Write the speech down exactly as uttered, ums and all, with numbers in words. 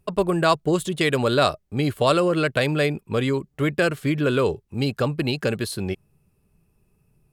తప్పకుండా పోస్ట్ చేయడం వల్ల మీ ఫాలోవర్ల టైమ్లైన్ మరియు ట్విట్టర్ ఫీడ్లలో మీ కంపెనీ కనిపిస్తుంది.